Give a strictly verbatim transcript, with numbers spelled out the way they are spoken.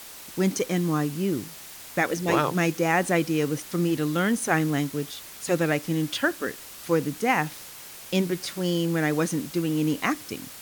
went to N Y U. That was my, wow. my dad's idea, was for me to learn sign language so that I can interpret for the deaf in between when I wasn't doing any acting.